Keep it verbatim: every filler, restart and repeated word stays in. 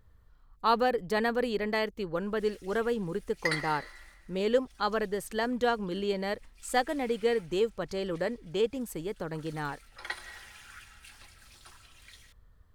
அவர் ஜனவரி இரண்டாயிரத்தி ஒன்பதில் உறவை முறித்துக் கொண்டார், மேலும் அவரது ஸ்லம்டாக் மில்லியனர் சக நடிகர் தேவ் படேலுடன் டேட்டிங் செய்யத் தொடங்கினார்.